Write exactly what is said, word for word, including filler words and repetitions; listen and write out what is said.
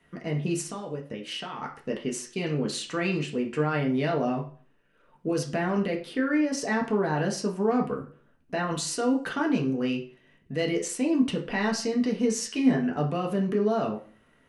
and he saw with a shock that his skin was strangely dry and yellow, was bound a curious apparatus of rubber, bound so cunningly that it seemed to pass into his skin above and below.